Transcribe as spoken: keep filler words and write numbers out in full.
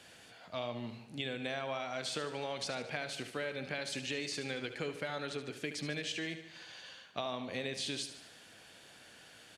Um, you know, now I, I serve alongside Pastor Fred and Pastor Jason. They're the co-founders of the Fix Ministry. Um, and it's just,